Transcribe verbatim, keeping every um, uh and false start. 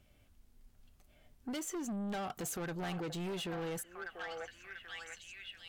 This is not the sort of language usually